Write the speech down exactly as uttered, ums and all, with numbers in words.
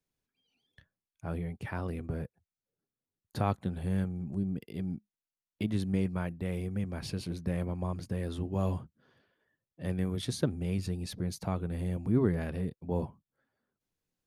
out here in Cali, but talking to him, we it, it just made my day. It made my sister's day, my mom's day as well. And it was just amazing experience talking to him. We were at it. Well,